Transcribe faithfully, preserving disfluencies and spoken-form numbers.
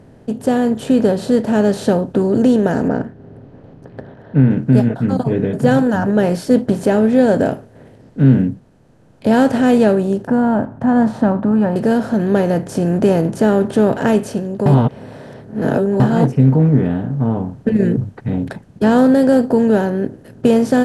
一站去的是它的首都利马嘛，嗯然嗯嗯，后对对对，你知道南美是比较热的，嗯然后它有一个它的首都有一个很美的景点叫做爱情公园，啊然啊，爱后情公园哦嗯，OK，然后那个公园边上